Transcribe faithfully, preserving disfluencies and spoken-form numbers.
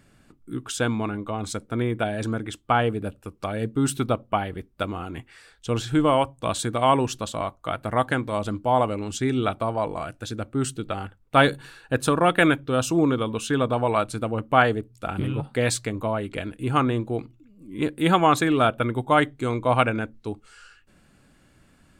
yksi semmoinen kanssa, että niitä ei esimerkiksi päivitetä tai ei pystytä päivittämään, niin se olisi hyvä ottaa sitä alusta saakka, että rakentaa sen palvelun sillä tavalla, että sitä pystytään, tai että se on rakennettu ja suunniteltu sillä tavalla, että sitä voi päivittää niin kuin kesken kaiken. Ihan, niin kuin, ihan vaan sillä, että niin kuin kaikki on kahdennettu